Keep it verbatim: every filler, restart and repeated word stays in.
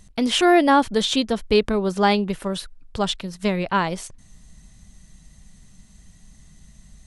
And sure enough, the sheet of paper was lying before Plushkin's very eyes.